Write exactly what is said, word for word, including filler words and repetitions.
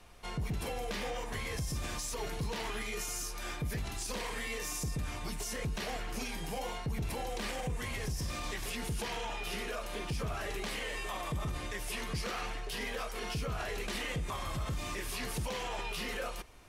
We born warriors, so glorious, victorious. We take what we want, we born warriors. If you fall, get up and try it again. Uh-huh. If you drop, get up and try it again. Uh-huh. If you fall, get up.